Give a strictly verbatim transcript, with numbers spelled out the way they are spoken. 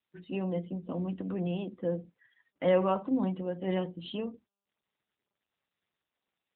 o filme, assim, são muito bonitas. É, eu gosto muito. Você já assistiu?